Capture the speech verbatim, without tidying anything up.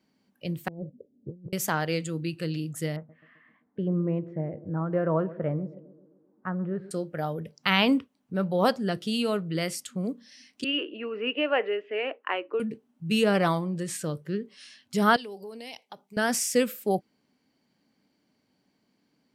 In fact ये सारे जो भी कलीग्स है, टीममेट्स है, now they are all friends. I am just so proud and मैं बहुत लकी और ब्लेस्ड हूँ कि यूजी के वजह से I could be around this circle जहाँ लोगों ने अपना सिर्फ फोकस